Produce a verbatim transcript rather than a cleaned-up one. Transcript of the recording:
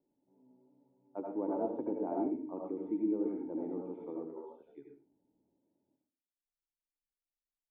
Actuarà de secretari el que ho sigui de l'Ajuntament on se celebra la sessió.